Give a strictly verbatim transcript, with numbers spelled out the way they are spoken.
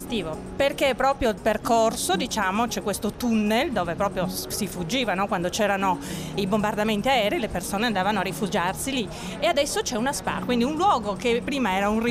Perché proprio il percorso, diciamo, c'è questo tunnel dove proprio si fuggiva, no? Quando c'erano i bombardamenti aerei le persone andavano a rifugiarsi lì, e adesso c'è una SPAR, quindi un luogo che prima era un